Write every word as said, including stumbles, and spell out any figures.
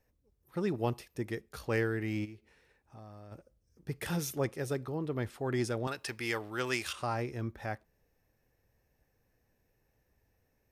really wanting to get clarity, uh, because like as I go into my forties, I want it to be a really high impact